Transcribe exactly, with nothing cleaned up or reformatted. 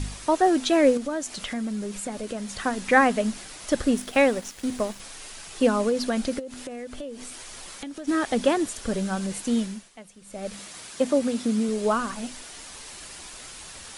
Although Jerry was determinedly set against hard driving to please careless people, he always went a good fair pace, and was not against putting on the steam, as he said, if only he knew why.